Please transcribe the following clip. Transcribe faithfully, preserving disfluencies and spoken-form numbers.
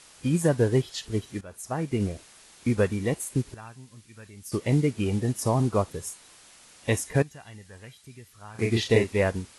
Dieser Bericht spricht über zwei Dinge: über die letzten Plagen und über den zu Ende gehenden Zorn Gottes. Es könnte eine berechtigte Frage gestellt werden: